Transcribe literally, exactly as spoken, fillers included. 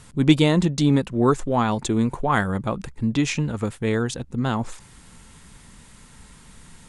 we began to deem it worthwhile to inquire about the condition of affairs at the mouth.